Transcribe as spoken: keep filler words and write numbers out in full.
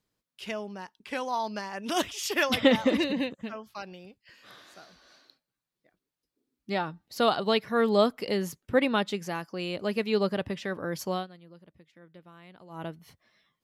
kill men, kill all men, like shit like that. Like, so funny. So yeah. Yeah. So like her look is pretty much exactly like if you look at a picture of Ursula and then you look at a picture of Divine, a lot of